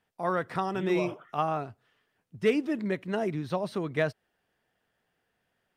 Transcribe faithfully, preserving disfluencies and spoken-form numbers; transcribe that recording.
our economy. Uh, David McKnight, who's also a guest